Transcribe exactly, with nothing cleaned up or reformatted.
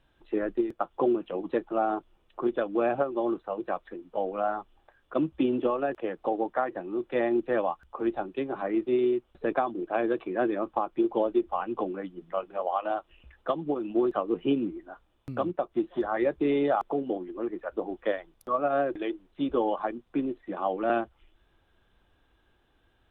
似一啲特工嘅組織啦，佢就會喺香港度搜集情報啦。咁變咗咧，其實個個階層都驚，即係話佢曾經喺啲社交媒體或者其他地方發表過一啲反共嘅言論嘅話咧，咁會唔會受到牽連啊？咁、嗯、特別是係一啲啊公務員嗰啲，其實都好驚。所以咧，你唔知道喺邊啲時候咧。